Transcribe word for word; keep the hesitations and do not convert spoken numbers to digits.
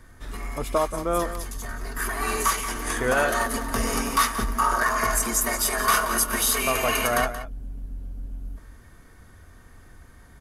I was talking about. Hear that? Sounds like crap.